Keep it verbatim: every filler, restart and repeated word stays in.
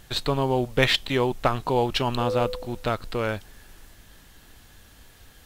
stonovou beštiou tankovou, čo mám na zadku, tak to je